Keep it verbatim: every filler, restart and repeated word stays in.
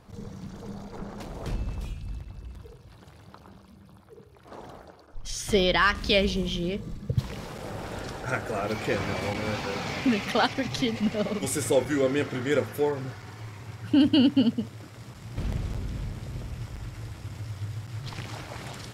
Será que é G G? Ah, claro que é não, né? Claro que não. Você só viu a minha primeira forma?